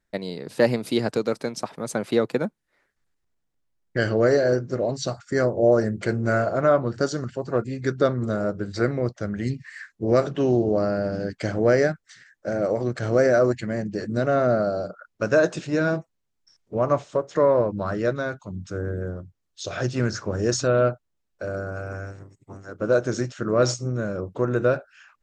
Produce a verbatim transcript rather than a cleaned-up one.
يعني فاهم فيها تقدر تنصح مثلا فيها وكده؟ كهواية أقدر أنصح فيها، أه يمكن أنا ملتزم الفترة دي جدا بالجيم والتمرين، واخده آه، كهواية، آه، واخده كهواية قوي كمان، لأن أنا بدأت فيها وأنا في فترة معينة كنت آه، صحتي مش كويسة. آه، بدأت أزيد في الوزن، آه، وكل ده.